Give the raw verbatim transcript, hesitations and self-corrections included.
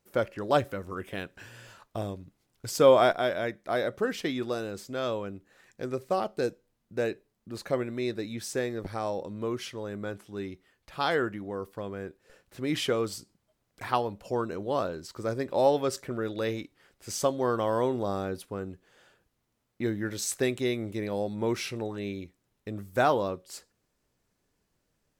affect your life ever again. Um, so I, I, I appreciate you letting us know. And, and the thought that, that was coming to me, that you saying of how emotionally and mentally tired you were from it, to me shows how important it was. Cause I think all of us can relate to somewhere in our own lives when, you know, you're just thinking, getting all emotionally enveloped,